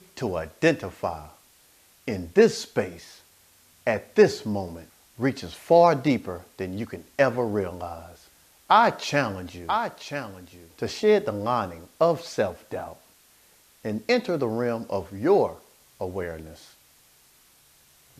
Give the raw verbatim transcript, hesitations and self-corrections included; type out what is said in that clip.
to identify in this space at this moment reaches far deeper than you can ever realize. I challenge you, I challenge you to shed the lining of self-doubt and enter the realm of your awareness.